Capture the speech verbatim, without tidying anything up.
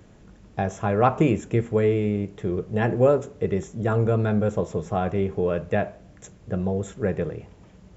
As hierarchies give way to networks, it is younger members of society who adapt the most readily.